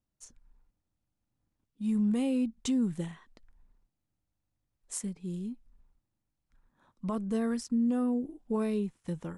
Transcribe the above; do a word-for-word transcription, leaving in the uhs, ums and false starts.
"You may do that," said he, "but there is no way thither.